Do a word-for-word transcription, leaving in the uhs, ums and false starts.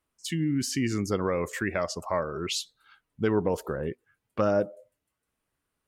two seasons in a row of Treehouse of Horrors. They were both great, but